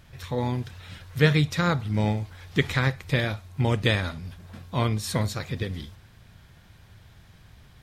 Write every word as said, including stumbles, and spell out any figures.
rendent véritablement de caractère moderne en sciences académiques.